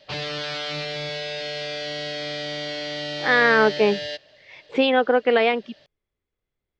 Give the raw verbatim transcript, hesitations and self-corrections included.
Ah, okey. Sí, no creo que lo hayan qui